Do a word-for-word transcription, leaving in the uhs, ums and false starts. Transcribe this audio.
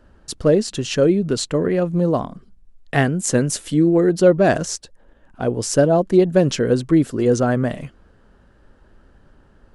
this place to show you the story of Milan, and since few words are best, I will set out the adventure as briefly as I may.